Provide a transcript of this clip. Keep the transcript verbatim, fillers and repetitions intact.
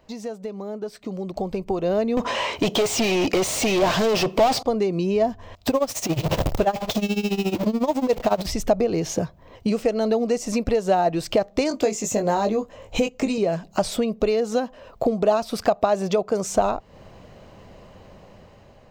e as demandas que o mundo contemporâneo e que esse, esse arranjo pós-pandemia trouxe para que um novo mercado se estabeleça. E o Fernando é um desses empresários que, atento a esse cenário, recria a sua empresa com braços capazes de alcançar